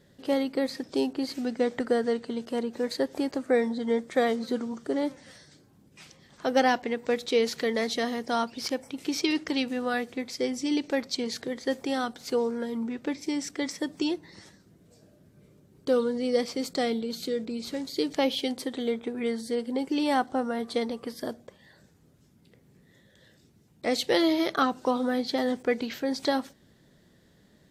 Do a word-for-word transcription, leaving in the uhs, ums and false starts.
Carry कर सकती हैं, किसी भी गेट टुगेदर के लिए कैरी कर सकती हैं। तो फ्रेंड्स इन्हें ट्राई ज़रूर करें। अगर आप इन्हें परचेज़ करना चाहें तो आप इसे अपनी किसी भी करीबी मार्केट से इजीली परचेज़ कर सकती हैं। आप इसे ऑनलाइन भी परचेज़ कर सकती हैं। तो मज़ीद ऐसे स्टाइलिश डिसेंट सी फैशन से रिलेटेड वीडियोस देखने के लिए आप हमारे चैनल के साथ टच में रहें। आपको हमारे चैनल पर डिफरेंट स्टफ